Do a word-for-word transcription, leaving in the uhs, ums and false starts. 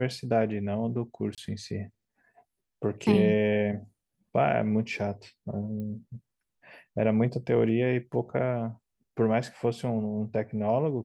universidade, não do curso em si. Sim. Porque, pá, é muito chato. Era muita teoria e pouca. Por mais que fosse um, um tecnólogo